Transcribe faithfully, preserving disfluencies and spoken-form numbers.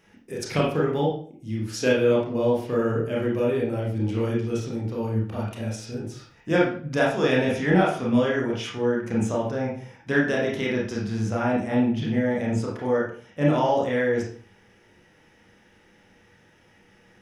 It's comfortable. You've set it up well for everybody, and I've enjoyed listening to all your podcasts since. Yeah, definitely. And if you're not familiar with Schwerd Consulting, they're dedicated to design, engineering, and support in all areas.